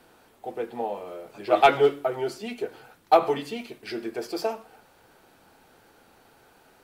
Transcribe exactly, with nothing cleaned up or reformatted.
complètement euh, déjà agno agnostique, apolitique, je déteste ça.